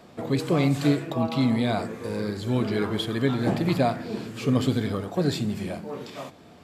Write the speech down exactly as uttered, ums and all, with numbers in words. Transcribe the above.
Questo ente continui a eh, svolgere questo livello di attività sul nostro territorio. Cosa significa?